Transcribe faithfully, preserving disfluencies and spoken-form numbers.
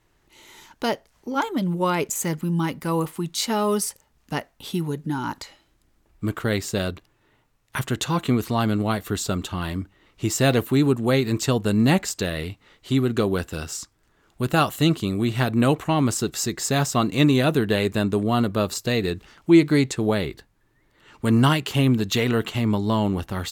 But Lyman Wight said we might go if we chose, but he would not. McCrae said, after talking with Lyman Wight for some time, he said if we would wait until the next day, he would go with us. Without thinking, we had no promise of success on any other day than the one above stated. We agreed to wait. When night came, the jailer came alone with our